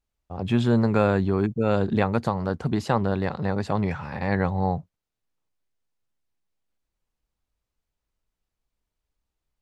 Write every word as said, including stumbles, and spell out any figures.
啊，就是那个有一个两个长得特别像的两两个小女孩，然后